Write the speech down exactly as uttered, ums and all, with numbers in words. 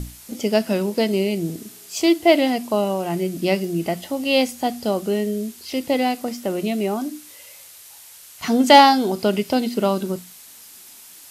제가 결국에는 실패를 할 거라는 이야기입니다. 초기의 스타트업은 실패를 할 것이다. 왜냐면 당장 어떤 리턴이 돌아오는 것